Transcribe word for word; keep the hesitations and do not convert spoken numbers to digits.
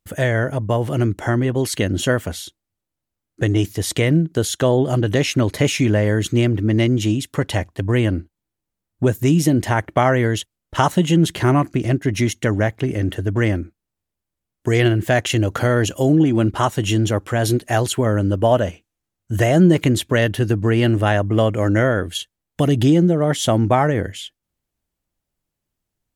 of air above an impermeable skin surface. Beneath the skin, the skull and additional tissue layers named meninges protect the brain. With these intact barriers, pathogens cannot be introduced directly into the brain. Brain infection occurs only when pathogens are present elsewhere in the body. Then they can spread to the brain via blood or nerves, but again there are some barriers.